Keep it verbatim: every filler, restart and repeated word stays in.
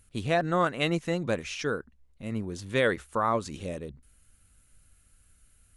He hadn't on anything but a shirt, and he was very frowsy-headed.